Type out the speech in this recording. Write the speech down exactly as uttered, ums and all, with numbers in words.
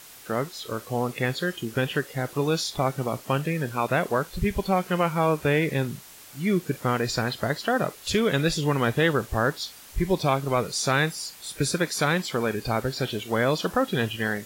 drugs or colon cancer to venture capitalists talking about funding and how that worked to people talking about how they and you could found a science-backed startup. Two, and this is one of my favorite parts, people talking about science, specific science-related topics such as whales or protein engineering.